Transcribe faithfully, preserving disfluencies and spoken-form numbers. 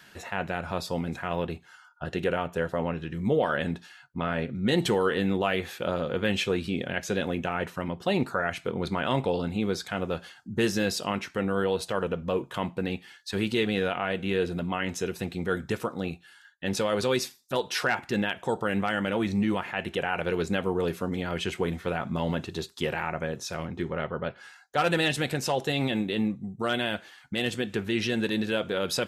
had that hustle mentality uh, to get out there if I wanted to do more. And my mentor in life, uh, eventually he accidentally died from a plane crash, but it was my uncle, and he was kind of the business entrepreneurial, started a boat company. So he gave me the ideas and the mindset of thinking very differently. And so I was always felt trapped in that corporate environment. I always knew I had to get out of it. It was never really for me. I was just waiting for that moment to just get out of it. So, and do whatever, but got into management consulting and, and run a management division that ended up uh,